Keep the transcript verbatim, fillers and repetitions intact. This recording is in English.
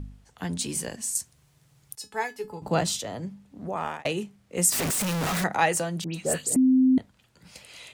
on Jesus. It's a practical question. Why is fixing our eyes on Jesus?